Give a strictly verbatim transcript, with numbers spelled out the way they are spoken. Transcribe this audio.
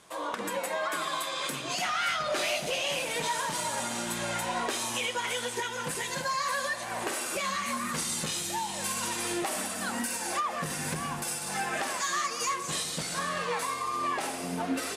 Anybody understand what I'm singing about? Yeah. Oh, yes.